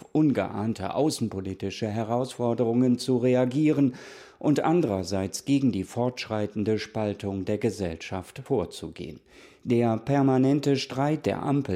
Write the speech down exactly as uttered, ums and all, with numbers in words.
ungeahnte außenpolitische Herausforderungen zu reagieren und andererseits gegen die fortschreitende Spaltung der Gesellschaft vorzugehen. Der permanente Streit der Ampel